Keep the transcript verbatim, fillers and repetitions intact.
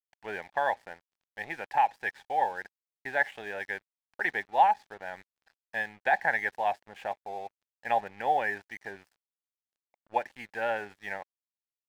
William Karlsson. I mean, he's a top six forward. He's actually like a pretty big loss for them, and that kind of gets lost in the shuffle and all the noise because what he does, you know,